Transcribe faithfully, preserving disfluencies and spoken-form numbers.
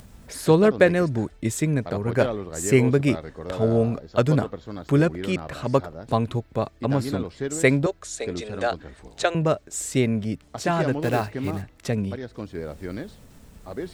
ꯁꯣꯂꯔ ꯄꯦꯅꯦꯜꯕꯨ ꯏꯁꯤꯡꯅ ꯇꯧꯔꯒ ꯁꯦꯡꯕꯒꯤ ꯊꯧꯑꯣꯡ ꯑꯗꯨꯅ ꯄꯨꯂꯞꯀꯤ ꯊꯕꯛ ꯄꯥꯡꯊꯣꯛꯄ ꯑꯃꯁꯨꯡ ꯁꯦꯡꯗꯣꯛ ꯁꯦꯡꯖꯤꯟꯗ ꯆꯪꯕ ꯁꯦꯟꯒꯤ ꯆꯥꯗ ꯇꯔꯥ ꯍꯦꯟꯅ ꯆꯪꯏ꯫